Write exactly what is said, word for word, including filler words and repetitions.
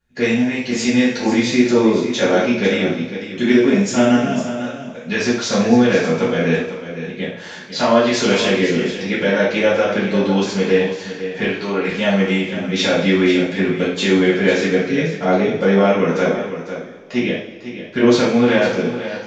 कहीं ना कहीं किसी ने थोड़ी सी तो चालाकी करी होगी, क्योंकि देखो इंसान है ना, जैसे समूह में रहता था पहले, ठीक है, सामाजिक सुरक्षा के लिए, ठीक है, पहले अकेला था, फिर दो दोस्त मिले, फिर दो लड़कियां मिली, फिर उनकी शादी हुई, फिर बच्चे हुए, फिर ऐसे करके आगे परिवार बढ़ता है, ठीक है, ठीक है, फिर वो समूह रहा था।